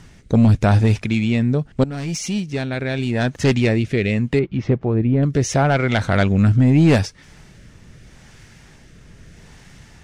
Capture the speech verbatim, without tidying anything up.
como estás describiendo, bueno, ahí sí ya la realidad sería diferente y se podría empezar a relajar algunas medidas.